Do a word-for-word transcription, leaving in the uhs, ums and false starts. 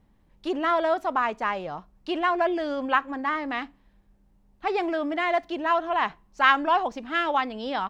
กินเหล้าแล้วสบายใจเหรอกินเหล้าแล้วลืมรักมันได้ไหมถ้ายังลืมไม่ได้แล้วกินเหล้าเท่าไหร่สามร้อยหกสิบห้าวันอย่างนี้เหรอ